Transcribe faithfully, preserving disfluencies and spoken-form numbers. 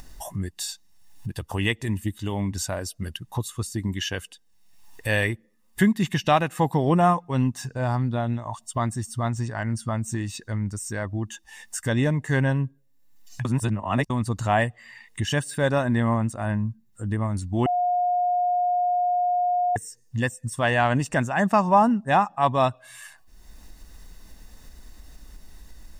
auch mit, mit der Projektentwicklung, das heißt mit kurzfristigem Geschäft, äh, pünktlich gestartet vor Corona und äh, haben dann auch zwanzig zwanzig, einundzwanzig ähm, das sehr gut skalieren können. Das sind unsere drei Geschäftsfelder, in denen wir uns allen, in denen wir uns wohl die letzten zwei Jahre nicht ganz einfach waren, ja, aber